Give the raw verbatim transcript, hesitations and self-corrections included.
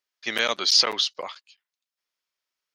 Primaire de South Park.